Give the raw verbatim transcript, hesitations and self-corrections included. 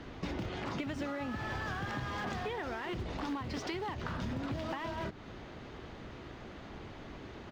Give us a ring. Yeah, right. I might just do that. Bye.